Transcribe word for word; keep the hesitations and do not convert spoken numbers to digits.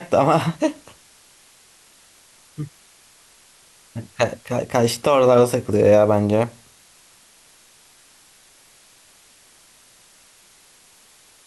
Ama ka ka kaçta oralarda takılıyor ya bence.